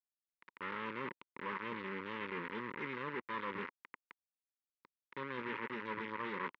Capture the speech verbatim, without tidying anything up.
قال وهل ينال العلم إلا بطلبه؟ كما بحديث أبي هريرة